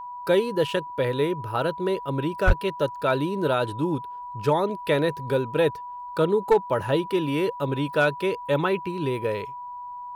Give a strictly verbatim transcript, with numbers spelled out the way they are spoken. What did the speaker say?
कई दशक पहले भारत में अमरीका के तत्कालीन राजदूत जॉन केनेथ गलब्रेथ कनु को पढ़ाई के लिए अमरीका के एम आई टी ले गए।